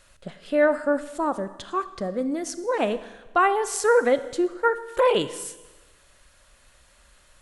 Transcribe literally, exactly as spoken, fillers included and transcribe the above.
to hear her father talked of in this way by a servant to her face.